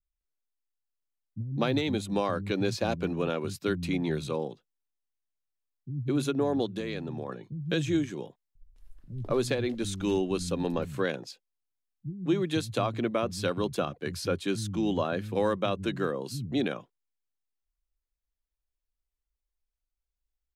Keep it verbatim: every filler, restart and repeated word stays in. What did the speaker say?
My name is Mark, and this happened when I was thirteen years old. It was a normal day in the morning, as usual. I was heading to school with some of my friends. We were just talking about several topics, such as school life or about the girls, you know.